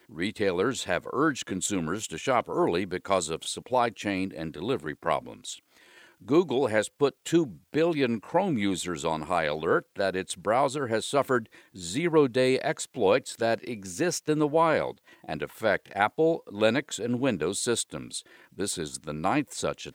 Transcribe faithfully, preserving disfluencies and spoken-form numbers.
Retailers have urged consumers to shop early because of supply chain and delivery problems. Google has put two billion Chrome users on high alert that its browser has suffered zero-day exploits that exist in the wild and affect Apple, Linux, and Windows systems. This is the ninth such